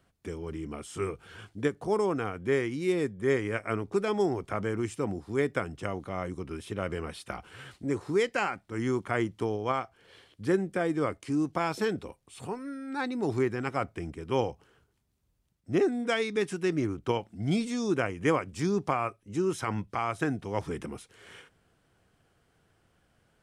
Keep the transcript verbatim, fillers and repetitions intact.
ております。でコロナで家でやあの果物を食べる人も増えたんちゃうかということで調べました。で増えたという回答は全体では きゅうパーセント、 そんなにも増えてなかったんけど、年代別で見るとにじゅう代では じゅうパーセント、じゅうさんパーセント が増えてます。